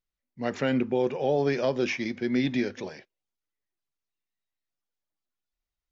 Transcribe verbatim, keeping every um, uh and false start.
My friend bought all the other sheep immediately.